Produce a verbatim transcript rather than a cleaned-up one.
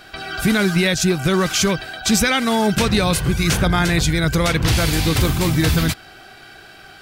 fino alle dieci il The Rock Show. Ci saranno un po' di ospiti stamane, ci viene a trovare più tardi il dottor Cole direttamente